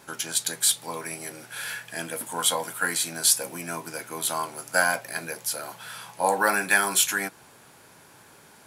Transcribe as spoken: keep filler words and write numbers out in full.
are just exploding, and and of course all the craziness that we know that goes on with that, and it's uh, all running downstream.